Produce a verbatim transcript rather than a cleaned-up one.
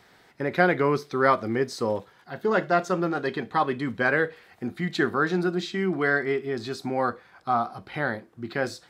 and it kind of goes throughout the midsole. I feel like that's something that they can probably do better in future versions of the shoe, where it is just more uh, apparent, because